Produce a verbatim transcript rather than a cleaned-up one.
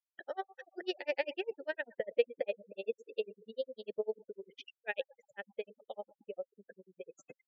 Oh, okay. I, I guess one of the things that I miss is being able to strike something off your to-do list.